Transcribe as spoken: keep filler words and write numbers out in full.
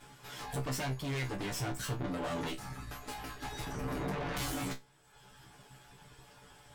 خب پس هم که د دې ساعت خبرونه واورئ.